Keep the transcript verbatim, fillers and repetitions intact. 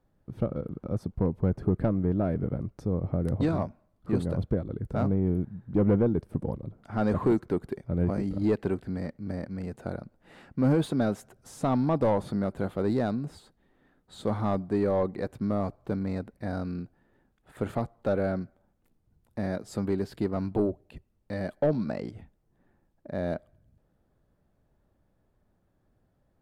alltså på, på ett Hur kan vi live-event så hörde jag honom ja, sjunga och spela lite. Ja. Han är ju, jag blev väldigt förvånad. Han är sjukt duktig. Han är, Han är jätteduktig med, med, med gitarren. Men hur som helst, samma dag som jag träffade Jens så hade jag ett möte med en författare eh, som ville skriva en bok eh, om mig. Eh,